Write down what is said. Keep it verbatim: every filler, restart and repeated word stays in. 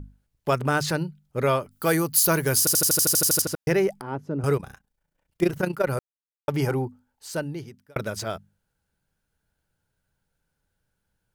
पद्मासन र कयोत्सर्ग धेरै आसनहरूमा तीर्थङ्करहरू छविहरू सन्निहित गर्दछ।